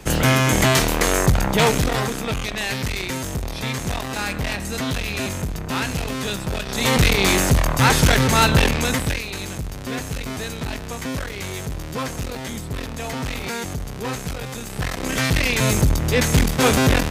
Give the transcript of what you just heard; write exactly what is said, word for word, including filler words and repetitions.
Yo, girl was looking at me. She felt like gasoline. I know just what she needs. I stretch my limousine. Best things in life for free. What could you spend on me? What could the sex machine? If you forget